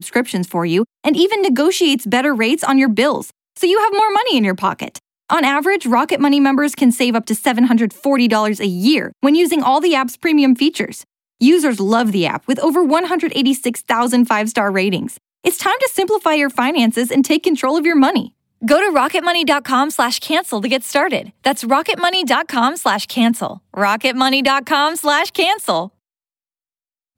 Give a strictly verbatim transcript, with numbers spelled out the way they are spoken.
subscriptions for you and even negotiates better rates on your bills, so you have more money in your pocket. On average, Rocket Money members can save up to seven hundred forty dollars a year when using all the app's premium features. Users love the app with over one hundred eighty-six thousand five-star ratings. It's time to simplify your finances and take control of your money. Go to rocketmoney.com slash cancel to get started. That's rocketmoney.com slash cancel. rocketmoney.com slash cancel.